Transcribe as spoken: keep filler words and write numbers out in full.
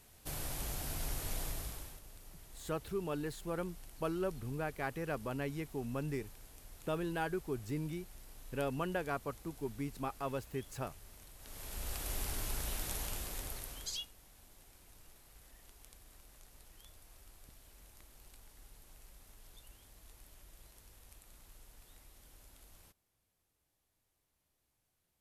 सथ्रुमल्लेश्वरम् पल्लव ढुङ्गा काटेर बनाइएको मन्दिर तमिलनाडुको जिन्गी र मन्डगापट्टुको बिचमा अवस्थित छ।